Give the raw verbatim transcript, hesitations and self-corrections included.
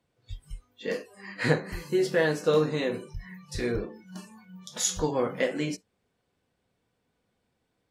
Shit. His parents told him to score at least